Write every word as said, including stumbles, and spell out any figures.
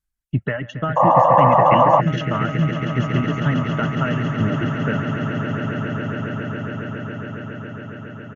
Die Bergstraße ist eine der ältesten Straßen des Hildesheim Stadtteiles Nobelsberg.